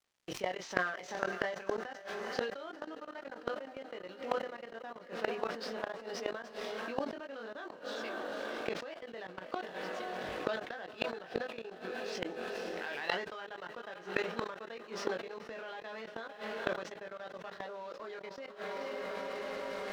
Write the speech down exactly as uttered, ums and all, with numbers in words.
iniciar esa, esa rondita de preguntas, sobre todo empezando por una que nos quedó pendiente del último tema que tratamos, que fue divorcios, separaciones y demás, y hubo un tema que no tratamos, sí. que fue el de las mascotas. Sí. Bueno, claro, aquí me imagino que se hablará de todas las mascotas, que siempre decimos mascota y si no tiene un perro a la cabeza, pero puede ser perro, gato, pájaro o yo qué sé.